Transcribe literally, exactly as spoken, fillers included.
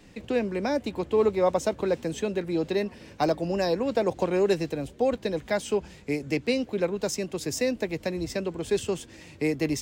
Esto es emblemático, todo lo que va a pasar con la extensión del biotren a la comuna de Lota, los corredores de transporte, en el caso eh, de Penco y la ruta ciento sesenta, que están iniciando procesos eh, de licitación.